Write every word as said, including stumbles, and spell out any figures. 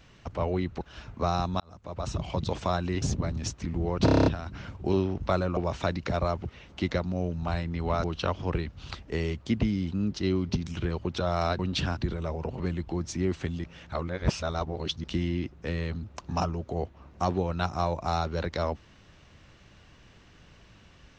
pa o ipo ba malapa ba sa kgotsofale Sibanye Stillwater o palelo ba fa dikarabo ke ka mo mine wa go tsa gore eh ke di ntšeo di re go tsa bontsha direla gore go be le kotsi e felle ha o le re hlala bo ke eh maloko a bona ao a bereka